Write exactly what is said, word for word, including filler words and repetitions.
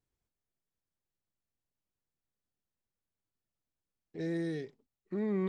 Eh, mm,